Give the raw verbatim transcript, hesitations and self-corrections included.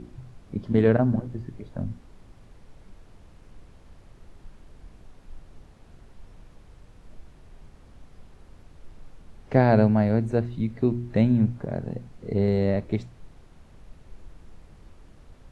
Tem que melhorar muito essa questão. Cara, o maior desafio que eu tenho, cara, é a questão